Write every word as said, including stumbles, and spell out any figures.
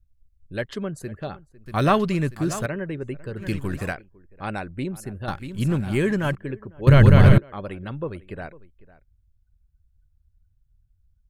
லட்சுமண் சின்ஹா அலாவுதீனுக்கு சரணடைவதை கருத்தில் கொள்கிறார். ஆனால் பீம் சின்ஹா இன்னும் ஏழு நாட்களுக்கு போராடுமாறு அவரை நம்ப வைக்கிறார்.